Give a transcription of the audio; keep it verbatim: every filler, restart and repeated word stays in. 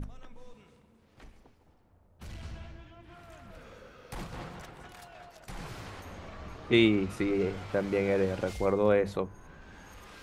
Mann am Boden. Sí, sí, también eres, recuerdo eso.